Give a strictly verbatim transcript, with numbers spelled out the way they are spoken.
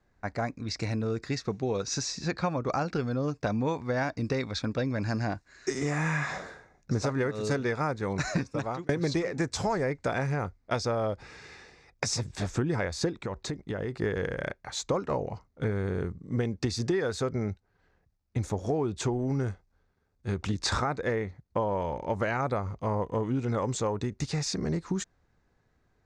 gang vi skal have noget gris på bordet, så, så kommer du aldrig med noget. Der må være en dag, hvor Svend Brinkmann han har... Ja, men så vil jeg jo ikke fortælle det i radioen, hvis der var. Men, men det, det tror jeg ikke, der er her. Altså, altså, selvfølgelig har jeg selv gjort ting, jeg ikke øh, er stolt over. Øh, men decideret sådan en forrådet tone, øh, blive træt af at, at være der og, og yde den her omsorg, det, det kan jeg simpelthen ikke huske.